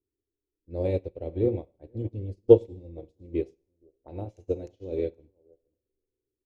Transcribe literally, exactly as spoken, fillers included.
Но эта проблема отнюдь не ниспослана нам с небес. Она создана человеком.